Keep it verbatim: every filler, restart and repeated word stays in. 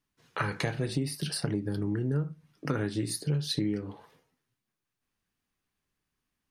A aquest registre se li denomina registre civil.